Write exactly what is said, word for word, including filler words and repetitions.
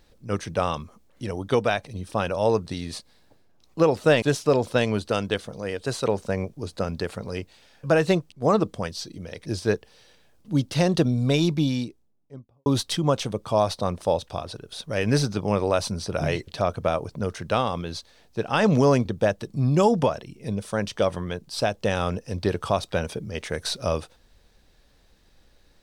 Notre Dame. You know, we go back and you find all of these little things. This little thing was done differently, if this little thing was done differently. But I think one of the points that you make is that we tend to maybe impose too much of a cost on false positives, right? And this is the, one of the lessons that I talk about with Notre Dame is that I'm willing to bet that nobody in the French government sat down and did a cost-benefit matrix of